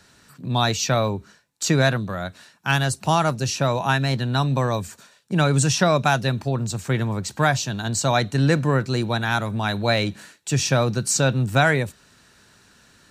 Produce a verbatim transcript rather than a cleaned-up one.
my show to Edinburgh. And as part of the show, I made a number of, you know, it was a show about the importance of freedom of expression. And so I deliberately went out of my way to show that certain very